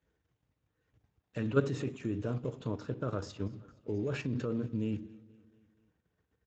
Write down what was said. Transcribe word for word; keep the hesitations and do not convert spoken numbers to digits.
Elle doit effectuer d'importantes réparations au Washington Navy.